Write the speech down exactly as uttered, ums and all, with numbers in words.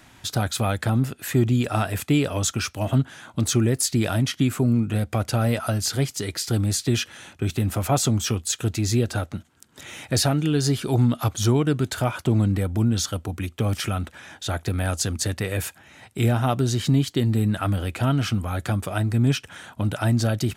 Bundestagswahlkampf für die AfD ausgesprochen und zuletzt die Einstufung der Partei als rechtsextremistisch durch den Verfassungsschutz kritisiert hatten. Es handele sich um absurde Betrachtungen der Bundesrepublik Deutschland, sagte Merz im Z D F. Er habe sich nicht in den amerikanischen Wahlkampf eingemischt und einseitig